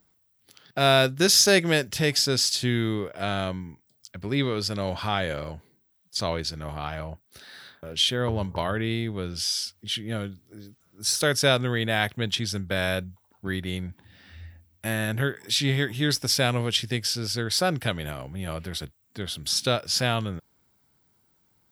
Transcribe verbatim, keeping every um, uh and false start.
Uh, this segment takes us to, um, I believe it was in Ohio. It's always in Ohio. Uh, Cheryl Lombardi was, you know, starts out in the reenactment. She's in bed reading, and her she hear, hears the sound of what she thinks is her son coming home. You know, there's a there's some stu- sound in